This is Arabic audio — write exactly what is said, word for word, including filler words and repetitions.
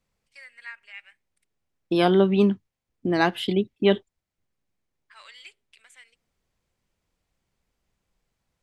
كده نلعب لعبة. يلا بينا. نلعبش ليه؟ يلا. هقولك مثلا